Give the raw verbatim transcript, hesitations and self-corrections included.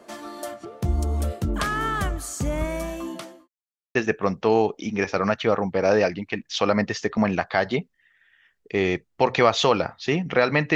De pronto ingresar a una chivarrumbera de alguien que solamente esté como en la calle, eh, porque va sola, ¿sí? Realmente